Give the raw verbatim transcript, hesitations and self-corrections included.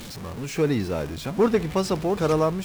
Bunu şöyle izah edeceğim. Buradaki pasaport karalanmış